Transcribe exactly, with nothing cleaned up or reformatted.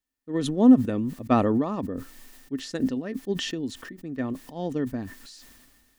There was one of them about a robber, which sent delightful chills creeping down all their backs.